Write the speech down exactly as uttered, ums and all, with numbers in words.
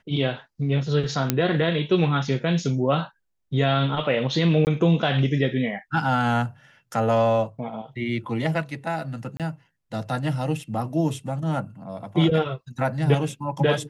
Iya, yang sesuai standar dan itu menghasilkan sebuah yang apa ya, maksudnya menguntungkan gitu jatuhnya ya. Ah, ah. Kalau Nah, di kuliah kan kita nuntutnya datanya harus bagus banget. Eh, apa iya, konsentratnya dan harus dan nol koma sembilan.